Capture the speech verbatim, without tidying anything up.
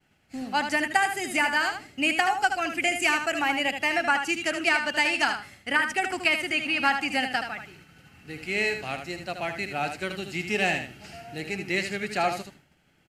और जनता से ज्यादा नेताओं का कॉन्फिडेंस यहाँ पर मायने रखता है। मैं बातचीत करूंगी, आप बताइएगा राजगढ़ को कैसे देख रही है भारतीय जनता पार्टी? देखिए, भारतीय जनता पार्टी राजगढ़ तो जीत ही रहे हैं, लेकिन देश में भी चार सौ